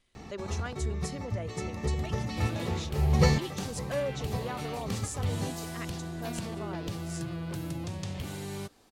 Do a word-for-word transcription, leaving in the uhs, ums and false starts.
They were trying to intimidate him to make him flinch. Each was urging the other on to some immediate act of personal violence.